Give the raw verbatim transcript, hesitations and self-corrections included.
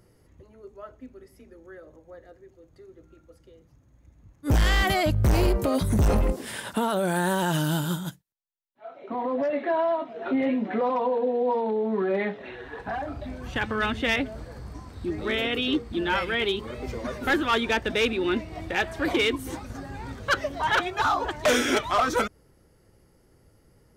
And you would want people to see the real of what other people do to people's kids. Dramatic people all around. Gonna wake up in glory. Chaperone Shay, you ready? You not ready? First of all, you got the baby one. That's for kids. How do you know?